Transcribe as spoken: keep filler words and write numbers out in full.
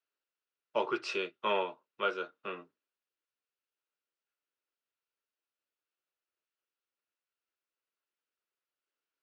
어 그렇지. 어 맞아. 응.